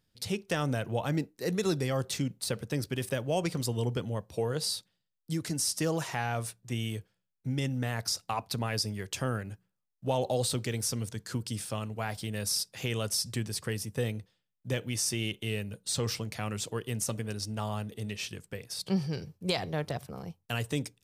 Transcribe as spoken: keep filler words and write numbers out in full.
take down that wall. I mean, admittedly, they are two separate things, but if that wall becomes a little bit more porous, you can still have the min-max optimizing your turn while also getting some of the kooky fun wackiness. Hey, let's do this crazy thing that we see in social encounters or in something that is non-initiative based. Mm-hmm. Yeah, no, definitely. And I think